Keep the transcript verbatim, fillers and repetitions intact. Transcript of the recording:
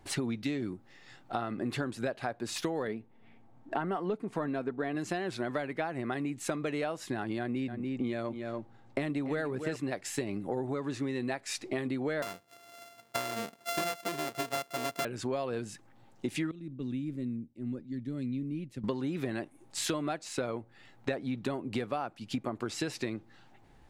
So we do. Um, in terms of that type of story, I'm not looking for another Brandon Sanderson. I've already got him. I need somebody else now. You know, I need, I need you know, you know Andy Ware with Ware. his next thing, or whoever's going to be the next Andy Ware. That as well is, if you really believe in, in what you're doing, you need to believe in it so much so that you don't give up. You keep on persisting.